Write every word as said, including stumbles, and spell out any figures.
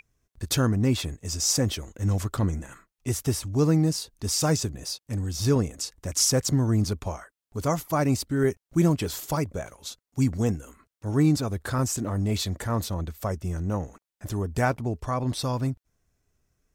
Determination is essential in overcoming them. It's this willingness, decisiveness, and resilience that sets Marines apart. With our fighting spirit, we don't just fight battles, we win them. Marines are the constant our nation counts on to fight the unknown. And through adaptable problem solving,